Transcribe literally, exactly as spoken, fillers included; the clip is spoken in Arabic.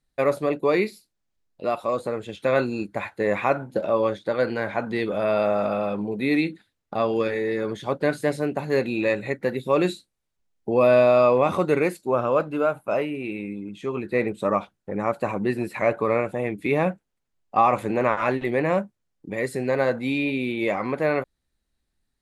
راس مال كويس، لا خلاص انا مش هشتغل تحت حد، او هشتغل ان حد يبقى مديري، او مش هحط نفسي مثلا تحت ال- الحتة دي خالص. و- وهاخد الريسك وهودي بقى في اي شغل تاني بصراحة. يعني هفتح بيزنس حاجات كورونا انا فاهم فيها، اعرف ان انا اعلي منها، بحيث ان انا دي عامة